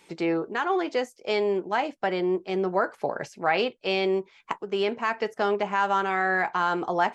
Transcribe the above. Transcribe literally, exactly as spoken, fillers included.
to do, not only just in life, but in, in the workforce, right? In the impact it's going to have on our um, election